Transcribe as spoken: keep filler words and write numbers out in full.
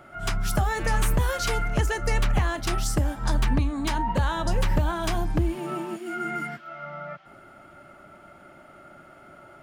Что это значит, если ты прячешься от меня до выходных?